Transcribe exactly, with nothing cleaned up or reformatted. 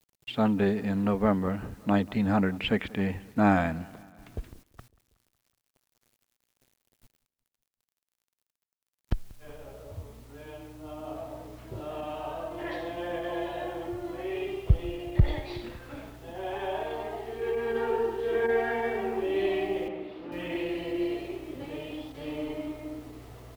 Sunday in November nineteen sixty-nine.